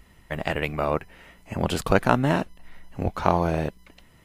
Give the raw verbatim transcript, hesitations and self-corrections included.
in editing mode. And we'll just click on that, and we'll call it